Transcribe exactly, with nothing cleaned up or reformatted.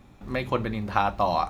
ไม่ควรเป็นนินทาต่อ